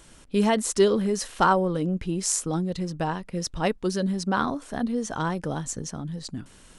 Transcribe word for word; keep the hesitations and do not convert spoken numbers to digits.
He had still his fowling piece slung at his back, his pipe was in his mouth, and his eye-glasses on his nose.